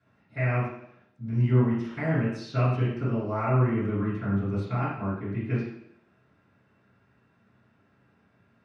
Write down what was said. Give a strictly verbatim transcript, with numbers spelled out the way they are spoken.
have your retirement subject to the lottery of the returns of the stock market, because